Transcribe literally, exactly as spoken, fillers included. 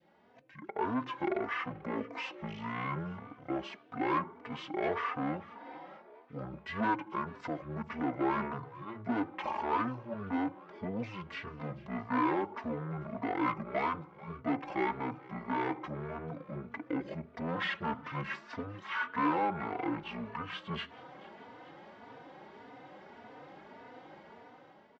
die alte Aschebox gesehen, was bleibt ist Asche, und die hat einfach mittlerweile über dreihundert positive Bewertungen oder allgemein über dreihundert Bewertungen und auch durchschnittlich fünf Sterne, also richtig